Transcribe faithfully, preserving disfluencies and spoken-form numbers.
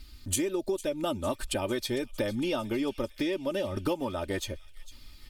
જે લોકો તેમના નખ ચાવે છે તેમની આંગળીઓ પ્રત્યે મને અણગમો લાગે છે.